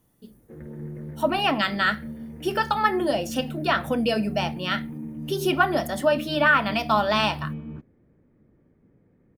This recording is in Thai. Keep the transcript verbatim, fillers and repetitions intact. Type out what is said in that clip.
เพราะไม่อย่างนั้นนะพี่ก็ต้องมาเหนื่อยเช็คทุกอย่างคนเดียวอยู่แบบเนี้ยพี่คิดว่าเหนือจะช่วยพี่ได้นะในตอนแรกอะ